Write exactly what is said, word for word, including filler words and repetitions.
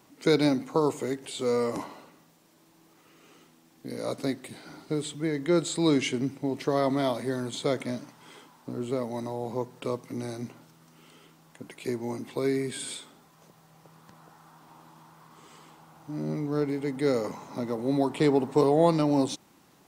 fit in perfect, so yeah, I think this will be a good solution. We'll try them out here in a second. There's that one all hooked up, and then got the cable in place and ready to go. I got one more cable to put on, then we'll